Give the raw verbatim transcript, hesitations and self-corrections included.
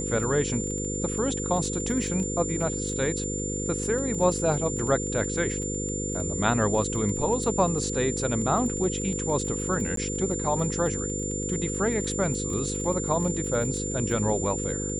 Federation, the first Constitution of the United States, the theory was that of direct taxation, and the manner was to impose upon the states an amount which each was to furnish to the common treasury, to defray expenses for the common defense and general welfare.